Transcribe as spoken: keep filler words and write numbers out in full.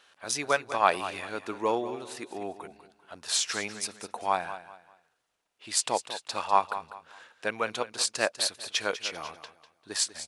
As he went by, he heard the roll of the organ and the strains of the choir. He stopped to hearken, then went up the steps of the churchyard, listening.